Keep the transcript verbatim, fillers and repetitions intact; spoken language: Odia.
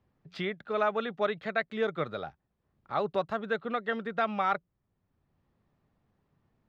ଚିଟ୍ କଲା ବୋଲି ପରୀକ୍ଷାଟା କ୍ଲିୟର କରିଦେଲା, ଆଉ ତଥାପି ଦେଖୁନ କେମିତି ତା ମାର୍କ।